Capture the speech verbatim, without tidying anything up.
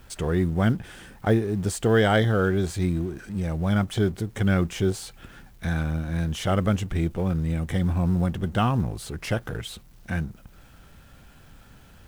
story. He went, I the story I heard is he, you know, went up to the Kenosha uh, and shot a bunch of people, and you know, came home and went to McDonald's or Checkers, and